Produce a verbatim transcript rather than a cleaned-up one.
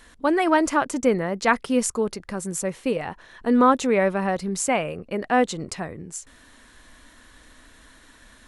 When they went out to dinner, Jackie escorted cousin Sophia, and Marjorie overheard him saying, in urgent tones,